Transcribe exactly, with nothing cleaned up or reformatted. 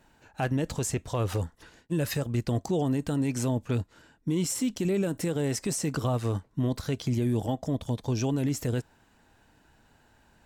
admettre ses preuves. L'affaire Bettencourt en est un exemple. Mais ici, quel est l'intérêt? Est-ce que c'est grave? Montrer qu'il y a eu rencontre entre journalistes et